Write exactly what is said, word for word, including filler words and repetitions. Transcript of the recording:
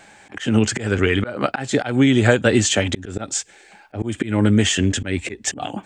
action altogether, really. But actually, I really hope that is changing, because that's I've always been on a mission to make it well,